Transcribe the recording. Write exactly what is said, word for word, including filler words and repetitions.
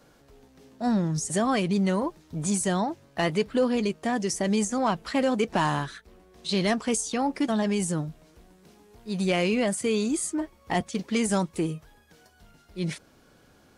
onze ans et Lino, dix ans, a déploré l'état de sa maison après leur départ. « J'ai l'impression que dans la maison, il y a eu un séisme », a-t-il plaisanté. Il